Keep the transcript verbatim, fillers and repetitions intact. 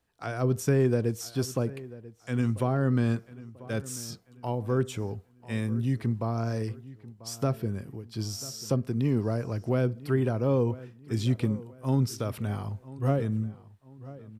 I, I would say that it's just like an environment that's all virtual, and you can buy stuff in it, which is something new, right? Like Web three point oh is you can own stuff now, right? And